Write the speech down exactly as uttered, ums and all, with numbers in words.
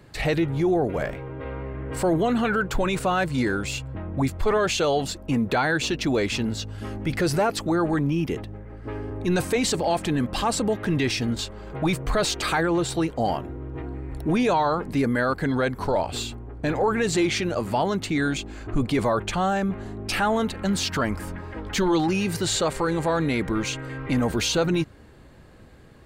headed your way. For one hundred twenty-five years, we've put ourselves in dire situations because that's where we're needed. In the face of often impossible conditions, we've pressed tirelessly on. We are the American Red Cross, an organization of volunteers who give our time, talent, and strength to relieve the suffering of our neighbors in over seventy